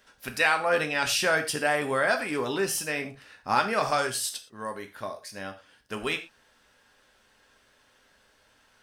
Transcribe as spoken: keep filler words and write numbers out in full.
for downloading our show today, wherever you are listening. I'm your host, Robbie Cox. Now, the week